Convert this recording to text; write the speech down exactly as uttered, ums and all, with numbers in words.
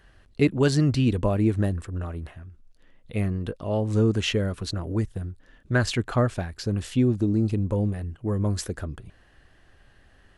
It was indeed a body of men from Nottingham, and although the sheriff was not with them, Master Carfax and a few of the Lincoln bowmen were amongst the company.